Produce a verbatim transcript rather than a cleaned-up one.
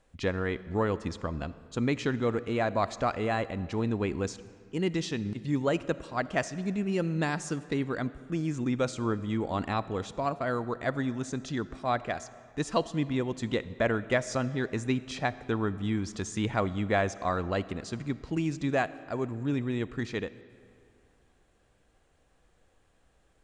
generate royalties from them. So make sure to go to A I box dot A I and join the waitlist. In addition, if you like the podcast, if you could do me a massive favor and please leave us a review on Apple or Spotify or wherever you listen to your podcast. This helps me be able to get better guests on here as they check the reviews to see how you guys are liking it. So if you could please do that, I would really, really appreciate it.